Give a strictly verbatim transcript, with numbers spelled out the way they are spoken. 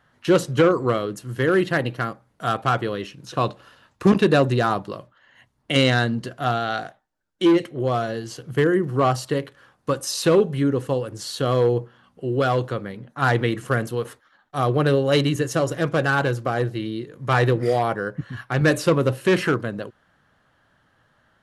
just dirt roads, very tiny co- uh, population. It's called Punta del Diablo. And uh, it was very rustic, but so beautiful and so welcoming. I made friends with uh, one of the ladies that sells empanadas by the by the water. I met some of the fishermen that